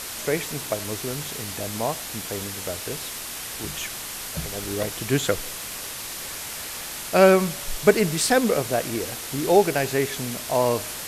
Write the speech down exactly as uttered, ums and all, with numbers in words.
demonstrations by Muslims in Denmark complaining about this, which I have every right to do so. Um, but in December of that year, the Organization of